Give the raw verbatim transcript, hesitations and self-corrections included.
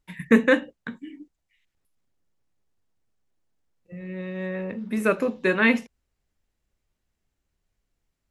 えー、ビザ取ってない人